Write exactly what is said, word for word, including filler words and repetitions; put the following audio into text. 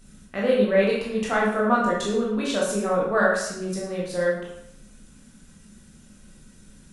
At any rate, it can be tried for a month or two, and we shall see how it works, he musingly observed.